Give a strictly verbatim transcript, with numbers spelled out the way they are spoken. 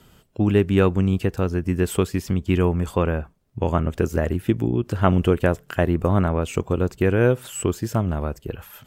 غول بیابونی که تازه دیده سوسیس میگیره و میخوره. واقعا نکته ظریفی بود. همونطور که از غریبه ها نباید شکلات گرفت، سوسیس هم نباید گرفت.